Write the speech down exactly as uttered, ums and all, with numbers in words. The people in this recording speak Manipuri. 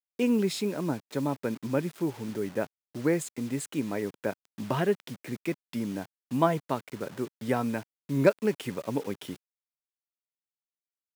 ꯏꯪ ꯂꯤꯁꯤꯡ ꯑꯃ ꯆꯃꯥꯄꯟ ꯃꯔꯤꯐꯨ ꯍꯨꯝꯗꯣꯏꯗ ꯋꯦꯁꯠ ꯏꯟꯗꯤꯁꯀꯤ ꯃꯥꯌꯣꯛꯇ ꯚꯥꯔꯠꯀꯤ ꯀ꯭ꯔꯤꯀꯦꯠ ꯇꯤꯝꯅ ꯃꯥꯏꯄꯥꯛꯈꯤꯕ ꯑꯗꯨ ꯌꯥꯝꯅ ꯉꯛꯅꯈꯤꯕ ꯑꯃ ꯑꯣꯏꯈꯤ ꯫